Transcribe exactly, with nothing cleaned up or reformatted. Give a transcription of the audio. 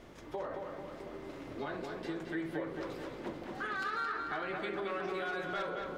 Four. One, two, three, four. How many people are on the Liana's boat?